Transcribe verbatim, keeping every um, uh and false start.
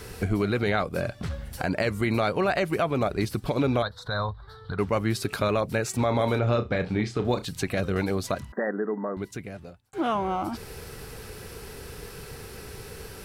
who were living out there. And every night, or like every other night, they used to put on a Night's Tale. Little brother used to curl up next to my mum in her bed, and they used to watch it together, and it was like their little moment together. Aww.